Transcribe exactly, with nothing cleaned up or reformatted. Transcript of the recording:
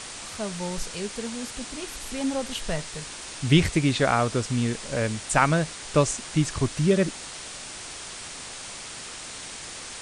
die das Elternhaus betrifft, früher oder später. Wichtig ist ja auch, dass wir ähm, zusammen das diskutieren.